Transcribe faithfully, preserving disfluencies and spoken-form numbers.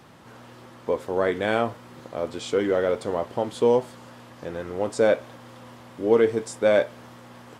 But for right now, I'll just show you. I got to turn my pumps off, and then once that water hits that